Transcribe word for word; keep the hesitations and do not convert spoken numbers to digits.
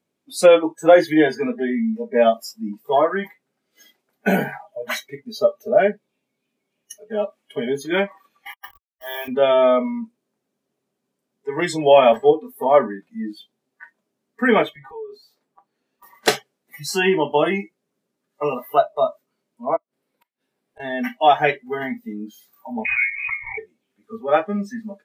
So look, today's video is going to be about the fire rig. I just picked this up today, about twenty minutes ago. And um, the reason why I bought the fire rig is pretty much because if you see my body, I've got a flat butt, right? And I hate wearing things on my body because what happens is my